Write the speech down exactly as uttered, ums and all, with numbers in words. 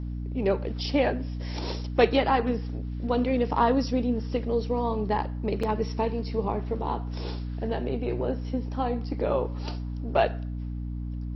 you know, a chance. But yet I was wondering if I was reading the signals wrong, that maybe I was fighting too hard for Bob, and that maybe it was his time to go. But